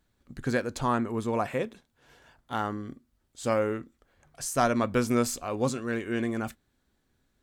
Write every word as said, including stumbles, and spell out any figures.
because at the time it was all I had. Um, so I started my business. I wasn't really earning enough